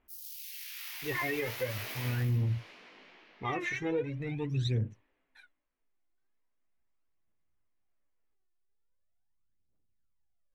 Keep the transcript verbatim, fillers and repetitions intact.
دي حقيقة فعلا. ايوه. ما اعرفش اشمعنى الاثنين دول بالذات.